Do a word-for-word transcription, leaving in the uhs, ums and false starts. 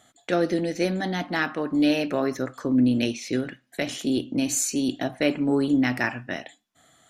Doeddwn nhw ddim yn adnabod neb oedd o'r cwmni neithiwr, felly nes i yfed mwy nag arfer.